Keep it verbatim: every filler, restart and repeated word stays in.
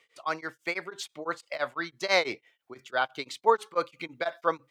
on your favorite sports every day. With DraftKings Sportsbook, you can bet from